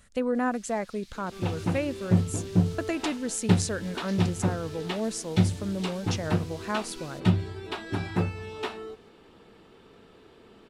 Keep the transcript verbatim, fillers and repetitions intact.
They were not exactly popular favorites, but they did receive certain undesirable morsels from the more charitable housewife.